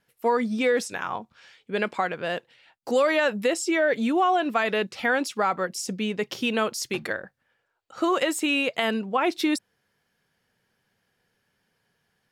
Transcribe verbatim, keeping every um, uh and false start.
For years now, you've been a part of it. Gloria, this year, you all invited Terrence Roberts to be the keynote speaker. Who is he and why choose?